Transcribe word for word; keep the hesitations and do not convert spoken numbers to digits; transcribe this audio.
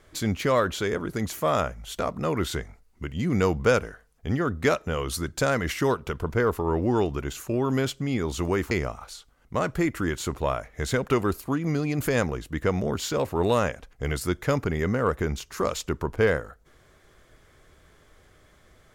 in charge say everything's fine, stop noticing. But you know better, and your gut knows that time is short to prepare for a world that is four missed meals away from chaos. My Patriot Supply has helped over three million families become more self-reliant and is the company Americans trust to prepare.